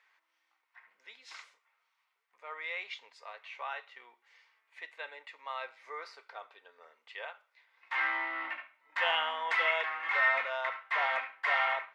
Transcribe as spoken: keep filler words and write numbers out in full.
these variations, I try to fit them into my verse accompaniment, yeah? Down, da, da, da, ba, ba,